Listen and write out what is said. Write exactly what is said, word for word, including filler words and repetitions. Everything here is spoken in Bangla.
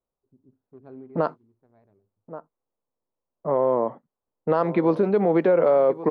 সোশ্যাল মিডিয়াতে না জিনিসটা ভাইরাল হয়েছে। না। ও, নাম কি বলছেন যে মুভিটার?